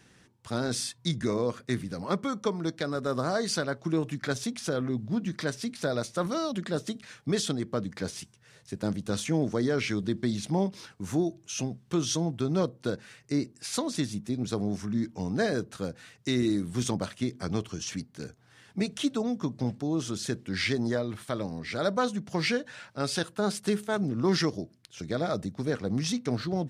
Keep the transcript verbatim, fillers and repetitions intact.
Prince Igor, évidemment. Un peu comme le Canada Dry, ça a la couleur du classique, ça a le goût du classique, ça a la saveur du classique, mais ce n'est pas du classique. Cette invitation au voyage et au dépaysement vaut son pesant de notes. Et sans hésiter, nous avons voulu en être et vous embarquer à notre suite. Mais qui donc compose cette géniale phalange ? À la base du projet, un certain Stéphane Logereau. Ce gars-là a découvert la musique en jouant